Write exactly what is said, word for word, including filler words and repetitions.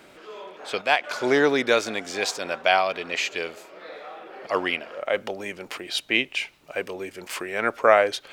So that clearly doesn't exist in a ballot initiative arena. I believe in free speech. I believe in free enterprise.